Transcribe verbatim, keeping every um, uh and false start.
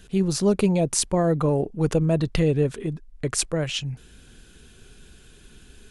He was looking at Spargo with a meditative expression.